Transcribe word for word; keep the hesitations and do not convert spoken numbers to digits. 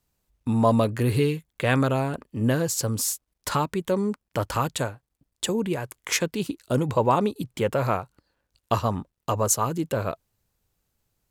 मम गृहे क्यामरा न संस्थापितं तथा च चौर्यात् क्षतिः अनुभवामि इत्यतः अहम् अवसादितः।